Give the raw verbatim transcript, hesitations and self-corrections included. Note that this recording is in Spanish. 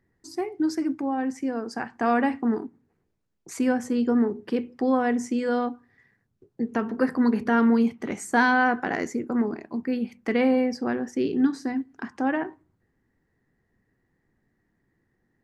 No sé, no sé qué pudo haber sido. O sea, hasta ahora es como, sigo así como, ¿qué pudo haber sido? Tampoco es como que estaba muy estresada para decir como, que, ok, estrés o algo así. No sé, hasta ahora